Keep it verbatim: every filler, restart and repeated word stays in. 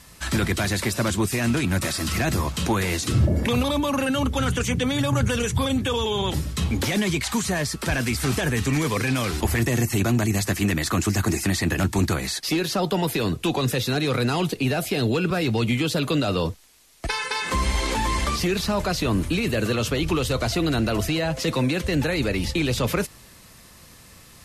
Lo que pasa es que estabas buceando y no te has enterado. Pues... ¡nuevo Renault con hasta siete mil euros de descuento! Ya no hay excusas para disfrutar de tu nuevo Renault. Oferta R C I Bank válida hasta fin de mes. Consulta condiciones en Renault punto es. Sears Automoción, tu concesionario Renault y Dacia en Huelva y Bollullos al Condado. Sears Ocasión, líder de los vehículos de ocasión en Andalucía, se convierte en Driveris y les ofrece